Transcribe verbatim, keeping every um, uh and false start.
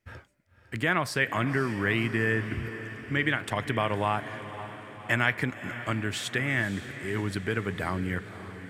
Again, I'll say underrated, maybe not talked about a lot. And I can understand it was a bit of a down year.